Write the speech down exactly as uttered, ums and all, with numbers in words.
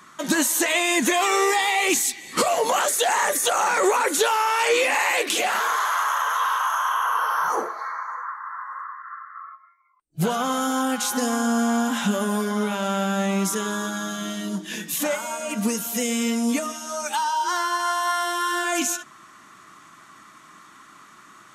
The savior race who must answer our dying call. Watch the horizon fade within your